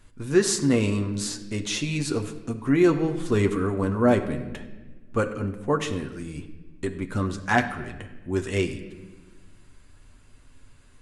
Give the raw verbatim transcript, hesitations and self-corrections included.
This names a cheese of agreeable flavor when ripened, but unfortunately it becomes acrid with age.